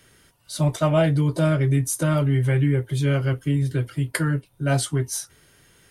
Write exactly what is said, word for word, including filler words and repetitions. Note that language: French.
Son travail d'auteur et d'éditeur lui valut à plusieurs reprises le prix Kurd Laßwitz.